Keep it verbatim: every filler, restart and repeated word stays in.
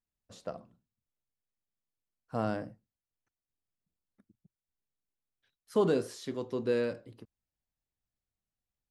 した。はい。そうです。仕事で行き、